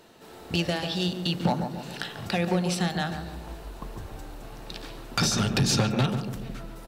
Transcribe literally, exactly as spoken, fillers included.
bidhaa hii ipo. Karibuni sana. Asante sana.